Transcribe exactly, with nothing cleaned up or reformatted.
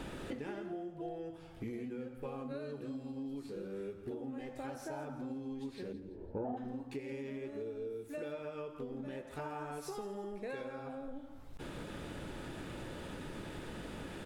d'un bonbon, une pomme douce pour mettre à sa bouche, un bouquet de fleurs pour mettre à son cœur.